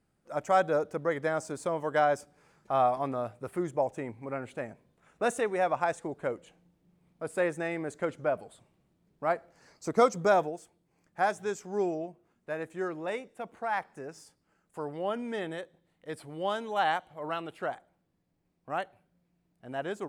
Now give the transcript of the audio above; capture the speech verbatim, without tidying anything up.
I tried to, to break it down so some of our guys uh, on the, the foosball team would understand. Let's say we have a high school coach. Let's say his name is Coach Bevels, right? So Coach Bevels has this rule that if you're late to practice for one minute, it's one lap around the track, right? And that is a